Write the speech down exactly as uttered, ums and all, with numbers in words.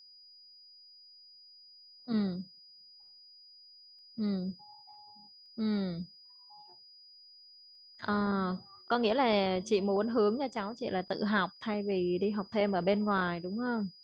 Ừm. Ừm. Ừm. Ờ, có nghĩa là chị muốn hướng cho cháu chị là tự học thay vì đi học thêm ở bên ngoài đúng không?